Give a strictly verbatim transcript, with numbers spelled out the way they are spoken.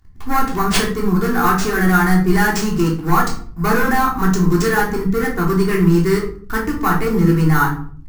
கெக்வாட் வம்சத்தின் முதல் ஆட்சியாளரான பிலாஜி கெக்வாட் பரோடா மற்றும் குஜராத்தின் பிற பகுதிகள் மீது கட்டுப்பாட்டை நிறுவினார்.